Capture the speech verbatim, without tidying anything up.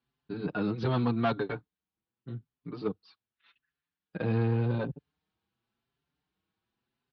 الأنظمة المدمجة. مم، بالظبط. آه،